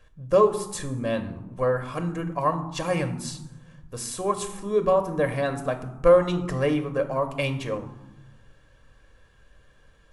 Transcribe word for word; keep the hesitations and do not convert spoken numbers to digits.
Those two men were hundred-armed giants. The swords flew about in their hands like the burning glaive of the archangel.